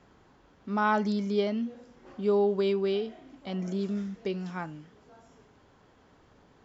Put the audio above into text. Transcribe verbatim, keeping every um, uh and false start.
Mah Li Lian, Yeo Wei Wei and Lim Peng Han